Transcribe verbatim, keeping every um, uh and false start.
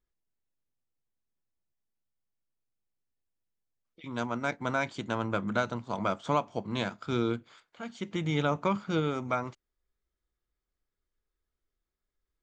จริงนะมันน่ามันน่าคิดนะมันแบบมันได้ทั้งสองแบบสำหรับผมเนี่ยคือถ้าคิดดีๆแล้วก็คือบาง